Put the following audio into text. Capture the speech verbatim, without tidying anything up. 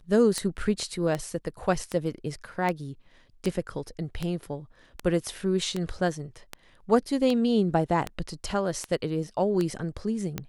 those who preach to us that the quest of it is craggy, difficult, and painful, but its fruition pleasant. What do they mean by that but to tell us that it is always unpleasing?